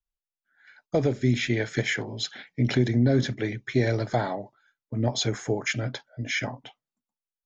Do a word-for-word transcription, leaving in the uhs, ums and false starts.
Other Vichy officials, including notably Pierre Laval, were not so fortunate and shot.